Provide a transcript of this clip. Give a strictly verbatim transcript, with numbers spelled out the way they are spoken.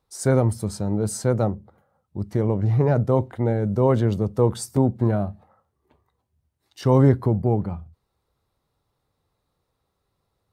sedamsto sedamdeset sedam utjelovljenja dok ne dođeš do tog stupnja čovjeko Boga.